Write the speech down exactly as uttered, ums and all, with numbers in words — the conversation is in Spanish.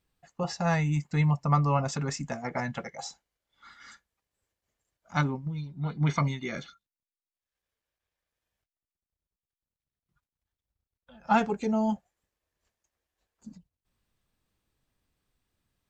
cosas y estuvimos tomando una cervecita acá dentro de la casa. Algo muy, muy, muy familiar. Ay, ¿por qué no?